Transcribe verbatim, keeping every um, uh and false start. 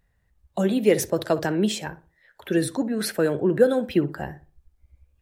Oliwier spotkał tam misia, który zgubił swoją ulubioną piłkę.